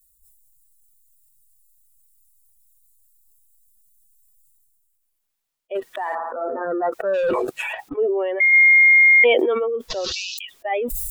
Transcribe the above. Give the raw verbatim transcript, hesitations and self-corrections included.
Exacto, la verdad que es muy buena. Eh, no me gustó. Está